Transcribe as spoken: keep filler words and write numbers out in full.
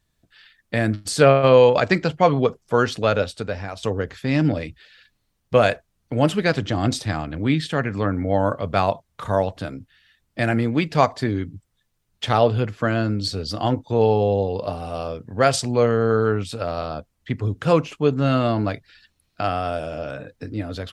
And so I think that's probably what first led us to the Hasselrig family. But once we got to Johnstown and we started to learn more about Carlton, and I mean, we talked to childhood friends, his uncle, uh, wrestlers, uh, people who coached with them, like, uh, you know, his ex,